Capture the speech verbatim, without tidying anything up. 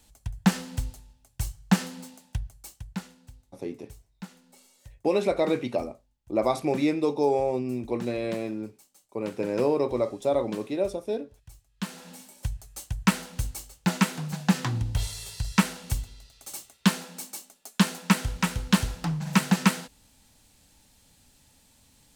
Aceite. Pones la carne picada. La vas moviendo con, con, el, con el tenedor o con la cuchara, como lo quieras hacer.